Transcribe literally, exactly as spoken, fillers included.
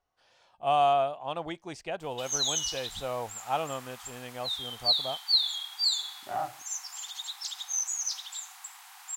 Uh, on a weekly schedule every Wednesday. So I don't know, Mitch, anything else you want to talk about? Yeah.